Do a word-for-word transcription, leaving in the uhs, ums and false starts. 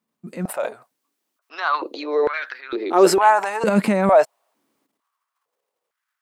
info? No, you were aware of the hula hoop. I was aware of the hula. Okay, all right.